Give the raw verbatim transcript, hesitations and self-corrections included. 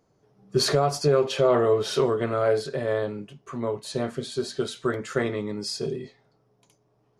The Scottsdale Charros organize and promote San Francisco spring training in the city.